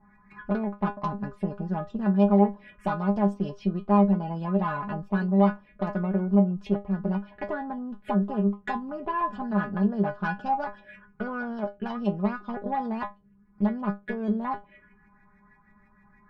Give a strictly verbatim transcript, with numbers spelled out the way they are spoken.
โรคตับอ่อนอักเสบคุณผู้ชมที่ทำให้เขาสามารถจะเสียชีวิตได้ภายในระยะเวลาอันสั้นเพราะว่ากว่าจะมารู้มันเฉียบพลันไปแล้วอาจารย์มันสังเกตกันไม่ได้ขนาดนั้นเลยเหรอคะแค่ว่าเออเราเห็นว่าเขาอ้วนแล้วน้ำหนักเกินแล้ว